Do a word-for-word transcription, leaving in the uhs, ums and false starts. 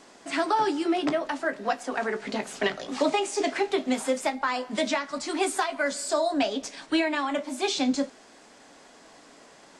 Hello, you made no effort whatsoever to protect Spinelli. Well, thanks to the cryptic missive sent by the Jackal to his cyber soulmate, we are now in a position to...